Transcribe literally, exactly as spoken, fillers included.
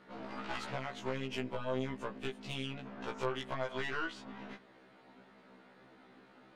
These packs range in volume from fifteen to thirty-five liters.